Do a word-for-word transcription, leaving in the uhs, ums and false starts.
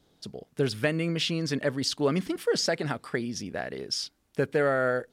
There's vending machines in every school. I mean, think for a second how crazy that is. That there are